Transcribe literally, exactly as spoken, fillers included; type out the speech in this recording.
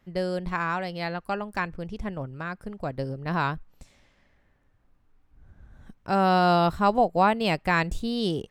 เดินเท้าอะไรเงี้ยแล้วก็ต้องการพื้นที่ถนนมากขึ้นกว่าเดิมนะคะเอ่อเขาบอกว่าเนี่ยการที่